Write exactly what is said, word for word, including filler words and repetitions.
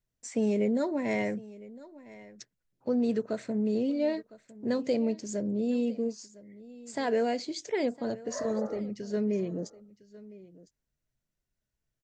Sim, ele não é unido com a família, não tem muitos amigos, sabe? Eu acho estranho quando a pessoa não tem muitos amigos.